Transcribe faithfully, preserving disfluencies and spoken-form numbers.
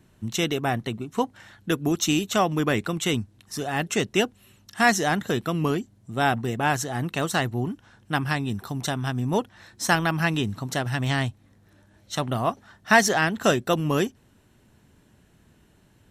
trên địa bàn tỉnh Vĩnh Phúc được bố trí cho mười bảy công trình, dự án chuyển tiếp, hai dự án khởi công mới và mười ba dự án kéo dài vốn năm hai nghìn không trăm hai mươi mốt sang năm hai nghìn không trăm hai mươi hai. Trong đó, hai dự án khởi công mới